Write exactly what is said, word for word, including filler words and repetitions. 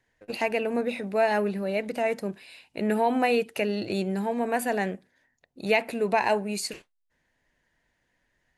الحاجة اللي هما بيحبوها او الهوايات بتاعتهم، ان هما يتكل ان هما مثلا ياكلوا بقى ويشربوا